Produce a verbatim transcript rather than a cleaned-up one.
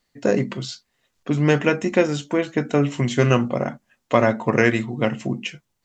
y pues, pues me platicas después qué tal funcionan para, para correr y jugar fucho.